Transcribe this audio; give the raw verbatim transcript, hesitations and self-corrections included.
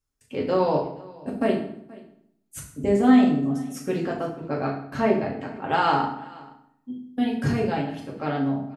けど、やっぱりデザインの作り方とかが海外だから、本当に海外の人からの